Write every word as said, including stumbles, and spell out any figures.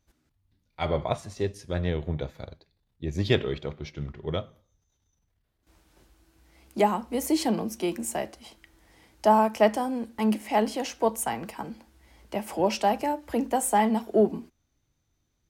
Aber was ist jetzt, wenn ihr runterfällt? Ihr sichert euch doch bestimmt, oder? Ja, wir sichern uns gegenseitig, da Klettern ein gefährlicher Sport sein kann. Der Vorsteiger bringt das Seil nach oben.